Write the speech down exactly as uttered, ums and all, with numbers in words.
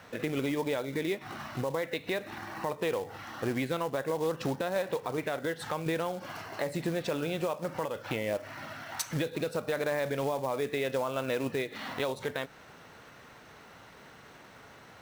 Clarity मिल गई होगी आगे के लिए। बाय बाय, टेक केयर, पढ़ते रहो। रिवीजन और बैकलॉग अगर छूटा है तो अभी टारगेट्स कम दे रहा हूँ, ऐसी चीजें चल रही हैं जो आपने पढ़ रखी हैं यार। व्यक्तिगत सत्याग्रह है, विनोबा भावे थे या जवाहरलाल नेहरू थे या उसके टाइम